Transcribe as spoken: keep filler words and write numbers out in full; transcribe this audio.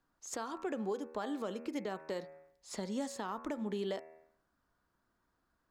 சாப்பிடும்போது பல் வலிக்குது டாக்டர், சரியா சாப்பிட முடியல.